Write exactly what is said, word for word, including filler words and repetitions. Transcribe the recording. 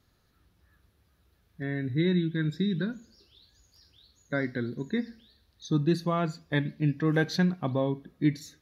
and here you can see the title. Okay, so this was an introduction about its